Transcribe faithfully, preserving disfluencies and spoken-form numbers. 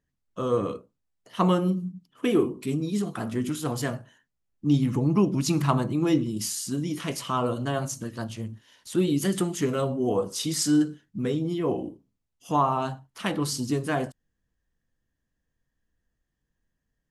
呃，他们会有给你一种感觉，就是好像你融入不进他们，因为你实力太差了那样子的感觉。所以在中学呢，我其实没有花太多时间在